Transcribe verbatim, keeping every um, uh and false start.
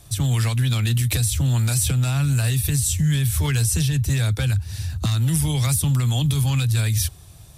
Aujourd'hui, dans l'éducation nationale, la F S U, F O et la C G T appellent à un nouveau rassemblement devant la direction.